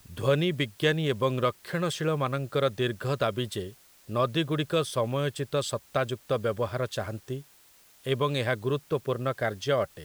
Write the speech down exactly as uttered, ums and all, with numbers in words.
ଧ୍ୱନି ବିଜ୍ଞାନୀ ଏବଂ ରକ୍ଷଣଶୀଳମାନଙ୍କର ଦୀର୍ଘ ଦାବି ଯେ ନଦୀଗୁଡ଼ିକ ସମୟୋଚିତ ସତ୍ତାଯୁକ୍ତ ବ୍ୟବହାର ଚାହାନ୍ତି ଏବଂ ଏହା ଗୁରୁତ୍ୱପୂର୍ଣ୍ଣ କାର୍ଯ୍ୟ ଅଟେ ।